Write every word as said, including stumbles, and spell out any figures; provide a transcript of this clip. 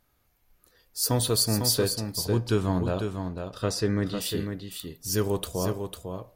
cent soixante-sept route de Vendat, tracé modifié, zéro trois,